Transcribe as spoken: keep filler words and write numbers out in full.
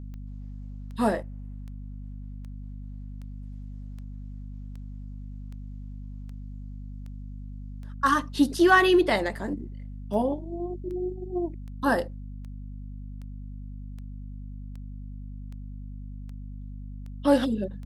はい。あ、引き割りみたいな感じで。おー。はい。はいはいはい。